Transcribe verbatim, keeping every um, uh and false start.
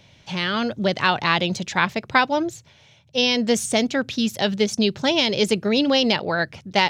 town without adding to traffic problems. And the centerpiece of this new plan is a greenway network that